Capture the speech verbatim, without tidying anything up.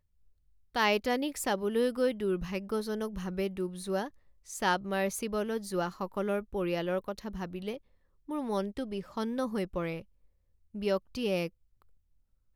Titanic চাবলৈ গৈ দুৰ্ভাগ্যজনকভাৱে ডুব যোৱা ছাবমাৰ্চিবলত যোৱাসকলৰ পৰিয়ালৰ কথা ভাবিলে মোৰ মনটো বিষণ্ণ হৈ পৰে। ব্যক্তি এক